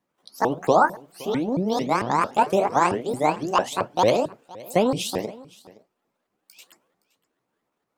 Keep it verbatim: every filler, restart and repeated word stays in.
Son corps finit dans la cathédrale vis-à-vis la chapelle Saint-Michel.